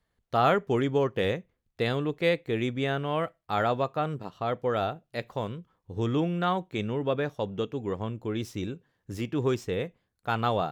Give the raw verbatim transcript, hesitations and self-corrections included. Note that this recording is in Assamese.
তাৰ পৰিৱৰ্তে তেওঁলোকে কেৰিবিয়ানৰ আৰাৱাকান ভাষাৰ পৰা এখন হোলোংনাও কেনুৰ বাবে শব্দটো গ্ৰহণ কৰিছিল, যিটো হৈছে কানাৱা।